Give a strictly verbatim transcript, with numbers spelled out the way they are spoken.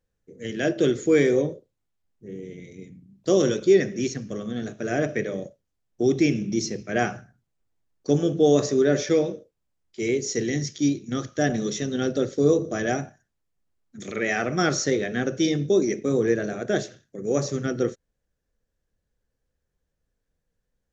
El alto el fuego, eh, todos lo quieren, dicen por lo menos las palabras, pero Putin dice, pará, ¿cómo puedo asegurar yo que Zelensky no está negociando un alto al fuego para rearmarse, ganar tiempo y después volver a la batalla? Porque vos haces un alto al